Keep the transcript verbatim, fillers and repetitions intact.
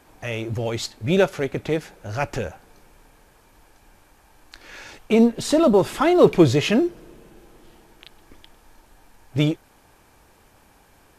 a voiced velar fricative Ratte. In syllable final position, the